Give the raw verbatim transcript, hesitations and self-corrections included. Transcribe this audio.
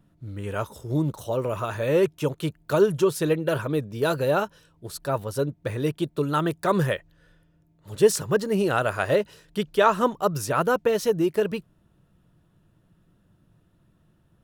मेरा खून खौल रहा है क्योंकि कल जो सिलेंडर हमें दिया गया उसका वजन पहले की तुलना में कम है। मुझे समझ नहीं आ रहा है कि क्या हम अब ज़्यादा पैसे देकर भी